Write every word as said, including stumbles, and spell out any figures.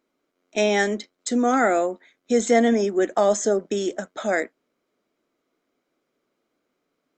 And tomorrow his enemy would also be apart.